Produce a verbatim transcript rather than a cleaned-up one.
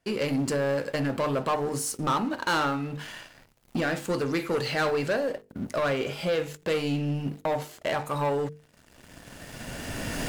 and uh, and a bottle of bubbles mum. Um, you know, for the record, however, I have been off alcohol